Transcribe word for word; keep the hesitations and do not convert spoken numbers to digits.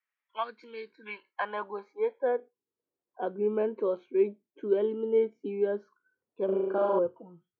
Ultimately, a negotiated agreement was reached to eliminate serious chemical weapons.